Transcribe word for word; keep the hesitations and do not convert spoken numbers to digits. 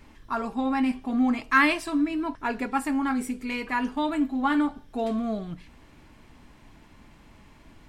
a los jóvenes comunes, a esos mismos al que pasa en una bicicleta, al joven cubano común.